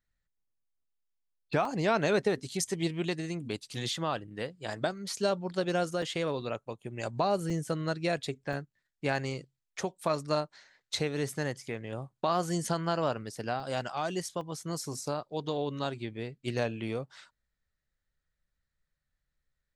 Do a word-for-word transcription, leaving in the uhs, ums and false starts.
Yani yani evet evet ikisi de birbiriyle dediğin gibi etkileşim halinde. Yani ben mesela burada biraz daha şey olarak bakıyorum ya. Bazı insanlar gerçekten yani çok fazla çevresinden etkileniyor. Bazı insanlar var mesela yani ailesi babası nasılsa o da onlar gibi ilerliyor.